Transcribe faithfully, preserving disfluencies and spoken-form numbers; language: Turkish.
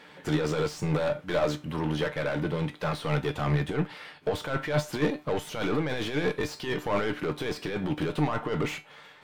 yaz arasında birazcık durulacak herhalde döndükten sonra diye tahmin ediyorum. Oscar Piastri, Avustralyalı menajeri, eski Formula bir pilotu, eski Red Bull pilotu Mark Webber.